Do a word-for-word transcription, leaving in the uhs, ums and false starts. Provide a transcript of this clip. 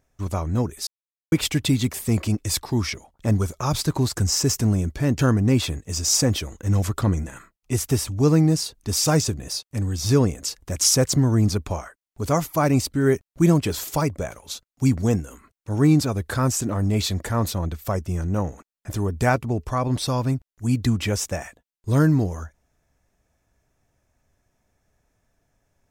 without notice. Quick strategic thinking is crucial, and with obstacles consistently impending, determination is essential in overcoming them. It's this willingness, decisiveness, and resilience that sets Marines apart. With our fighting spirit, we don't just fight battles, we win them. Marines are the constant our nation counts on to fight the unknown. And through adaptable problem solving, we do just that. Learn more